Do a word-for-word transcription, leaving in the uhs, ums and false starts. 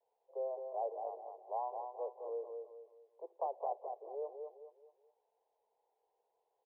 Riding on long, short tours. This podcast is for you.